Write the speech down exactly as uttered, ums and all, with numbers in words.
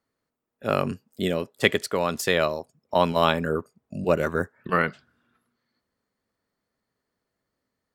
um, you know, tickets go on sale online or whatever. Right.